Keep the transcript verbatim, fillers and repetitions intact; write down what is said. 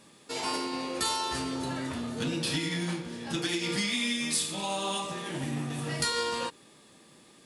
until the baby's father